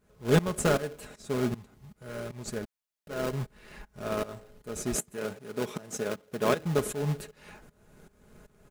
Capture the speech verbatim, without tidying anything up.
Römerzeit sollen äh, musealisiert werden. Äh, das ist ja, ja doch ein sehr bedeutender Fund.